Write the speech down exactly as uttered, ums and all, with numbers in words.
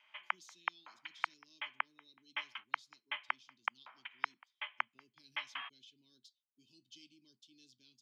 Chris Sale, as much as I love Eduardo Rodriguez, the rest of that rotation does not look great. The bullpen has some question marks. We hope J D Martinez bounce